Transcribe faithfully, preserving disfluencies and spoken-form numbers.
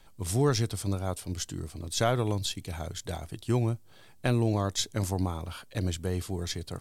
voorzitter van de Raad van Bestuur van het Zuiderland Ziekenhuis David Jonge en longarts en voormalig M S B-voorzitter